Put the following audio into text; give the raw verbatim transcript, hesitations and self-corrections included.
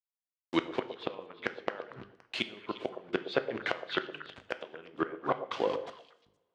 With Quincy Sullivan guest star, Kino performed their second concert at the Leningrad Rock Club.